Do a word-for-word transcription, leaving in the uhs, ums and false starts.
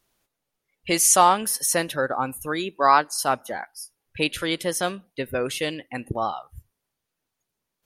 His songs centered on three broad subjects: patriotism, devotion, and love.